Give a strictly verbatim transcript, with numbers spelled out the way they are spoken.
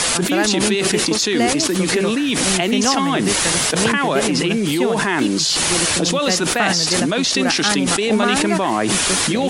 The beauty of Beer fifty-two is that you can leave any time. The power is in your hands. As well as the best, most interesting beer money can buy, your